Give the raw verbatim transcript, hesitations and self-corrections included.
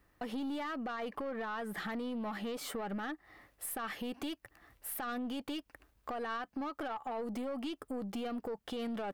अहिल्या बाईको राजधानी महेश्वरमा साहित्यिक, साङ्गीतिक, कलात्मक र औद्योगिक उद्यमको केन्द्र